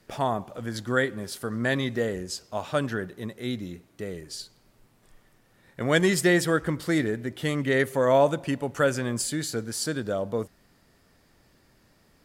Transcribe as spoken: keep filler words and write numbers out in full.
pomp of his greatness for many days, a hundred and eighty days. And when these days were completed, the king gave for all the people present in Susa, the citadel, both